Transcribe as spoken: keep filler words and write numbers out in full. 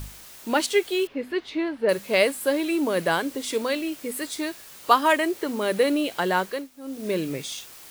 मशरकी हिस्सہٕ ज़रख़ेज़ सٲحلی مٲدان تہٕ شُمٲلی حصہٕ چھِ پہاڑن تہٕ مٲدانی علاقن ہُنٛد مِل مِش۔